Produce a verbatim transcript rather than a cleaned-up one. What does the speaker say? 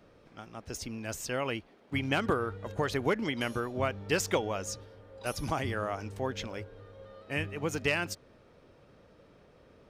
Not, not this team necessarily remember. Of course, they wouldn't remember what disco was. That's my era, unfortunately. And it, it was a dance.